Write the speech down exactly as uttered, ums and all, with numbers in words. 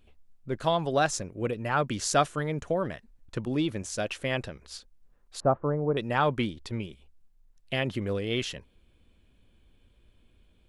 The convalescent, would it now be suffering and torment to believe in such phantoms? Suffering would it now be to me, and humiliation.